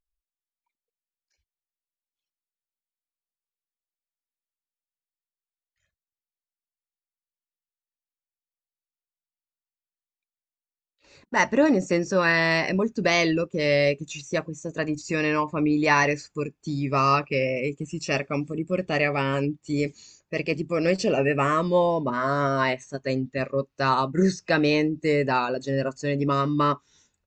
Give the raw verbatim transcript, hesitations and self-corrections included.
Beh, però nel senso è, è molto bello che, che ci sia questa tradizione, no, familiare, sportiva, che, che si cerca un po' di portare avanti, perché tipo noi ce l'avevamo, ma è stata interrotta bruscamente dalla generazione di mamma,